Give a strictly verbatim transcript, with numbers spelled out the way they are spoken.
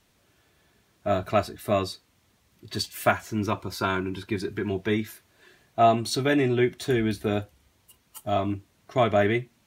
uh, classic fuzz. It just fattens up a sound and just gives it a bit more beef. Um, so then in loop two is the um, Crybaby,